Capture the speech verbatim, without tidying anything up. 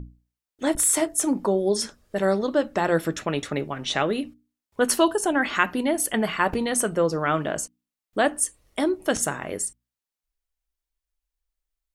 Let's set some goals that are a little bit better for twenty twenty-one, shall we? Let's focus on our happiness and the happiness of those around us. Let's emphasize